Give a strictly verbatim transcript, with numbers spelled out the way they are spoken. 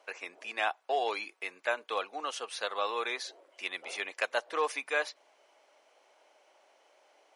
Argentina hoy, en tanto algunos observadores tienen visiones catastróficas